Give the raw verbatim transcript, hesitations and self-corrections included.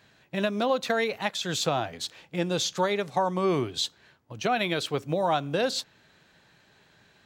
in a military exercise in the Strait of Hormuz. Well, joining us with more on this,